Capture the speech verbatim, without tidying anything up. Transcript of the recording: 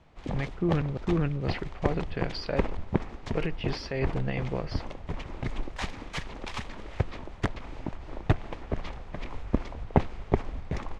McGoohan McGoohan was reported to have said, "What did you say the name was?"